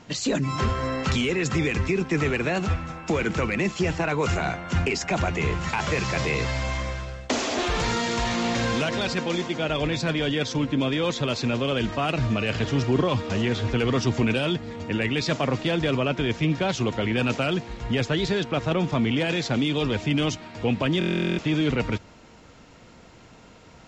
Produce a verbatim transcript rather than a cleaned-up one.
¿Quieres divertirte de verdad? Puerto Venecia, Zaragoza. Escápate, acércate. La clase política aragonesa dio ayer su último adiós a la senadora del P A R, María Jesús Burró. Ayer se celebró su funeral en la iglesia parroquial de Albalate de Cinca, su localidad natal, y hasta allí se desplazaron familiares, amigos, vecinos, compañeros de partido y representantes.